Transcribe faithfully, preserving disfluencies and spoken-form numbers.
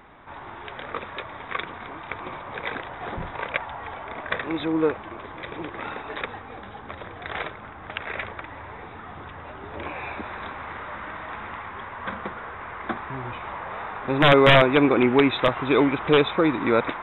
Here's all the There's no, uh, you haven't got any Wii stuff, is it all just P S three that you had?